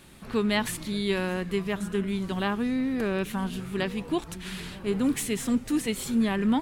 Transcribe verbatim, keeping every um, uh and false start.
Commerce qui euh, déverse de l'huile dans la rue, enfin, euh, je vous la fais courte. Et donc, ce sont tous ces signalements